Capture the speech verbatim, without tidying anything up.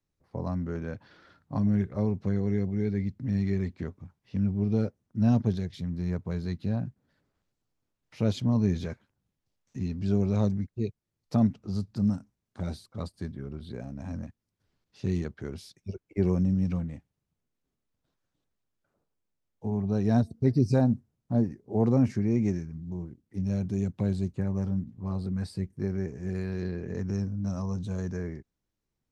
falan böyle. Amerika, Avrupa'ya oraya buraya da gitmeye gerek yok. Şimdi burada ne yapacak şimdi yapay zeka? Saçmalayacak. İyi, biz orada halbuki tam zıttını kast, kastediyoruz yani. Hani şey yapıyoruz. ir- İroni mironi. Orada yani peki sen hay, oradan şuraya gelelim. Bu ileride yapay zekaların bazı meslekleri e, ellerinden alacağıyla